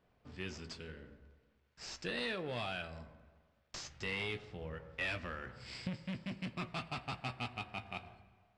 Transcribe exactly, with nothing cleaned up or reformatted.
Visitor, stay a while. Stay forever.